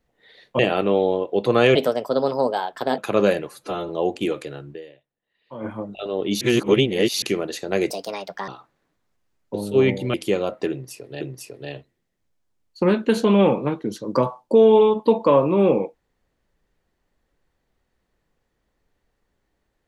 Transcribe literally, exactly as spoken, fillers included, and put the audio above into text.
ね、はい。あの、大人より当然子供の方が体への負担が大きいわけなんで、はいはい。あの、一種五輪にはいっしゅうまでしか投げちゃいけないとか、そういう決まり出来上がってるんですよね。ですよね。それってその、なんていうんですか、学校とかの